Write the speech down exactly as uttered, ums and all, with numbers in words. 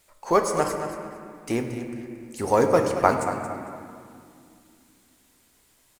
Kurz nachdem die Räuber die Bank